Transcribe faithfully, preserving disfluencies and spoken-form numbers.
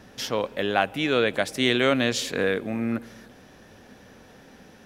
El latido de Castilla y León es eh, un